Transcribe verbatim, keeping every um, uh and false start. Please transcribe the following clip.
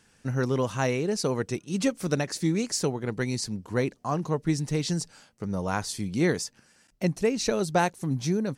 her little hiatus over to Egypt for the next few weeks, so we're going to bring you some great encore presentations from the last few years. And today's show is back from June of